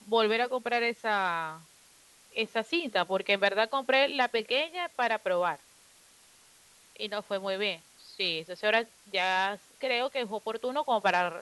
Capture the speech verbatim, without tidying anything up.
volver a comprar esa, esa cinta, porque en verdad compré la pequeña para probar y no fue muy bien. Sí, entonces ahora ya creo que es oportuno como para